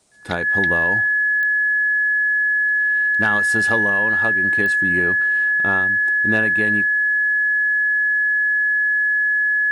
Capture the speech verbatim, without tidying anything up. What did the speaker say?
Type hello. Now it says hello and a hug and kiss for you. Um, and then again, you